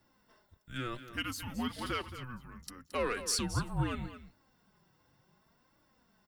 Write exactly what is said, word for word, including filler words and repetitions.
Yeah, hit us with what, what happened to River Run, Zach? Alright, so River Run